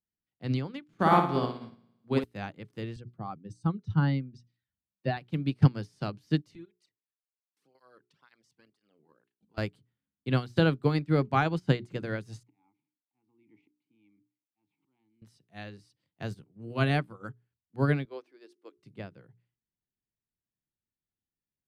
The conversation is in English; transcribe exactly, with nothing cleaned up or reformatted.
And the only problem with that, if that is a problem, is sometimes that can become a substitute for time spent in the Word. Like, you know, instead of going through a Bible study together as a staff, as a leadership team, as friends, as as whatever, we're going to go through this book together.